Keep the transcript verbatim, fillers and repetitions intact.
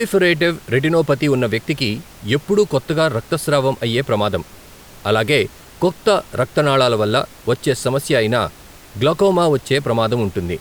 Proliferative retinopathy ఉన్న వ్యక్తికి ఎప్పుడూ కొత్తగా రక్తస్రావం అయ్యే ప్రమాదం, అలాగే కొత్త రక్తనాళాల వల్ల వచ్చే సమస్య అయిన గ్లాకోమా వచ్చే ప్రమాదం ఉంటుంది.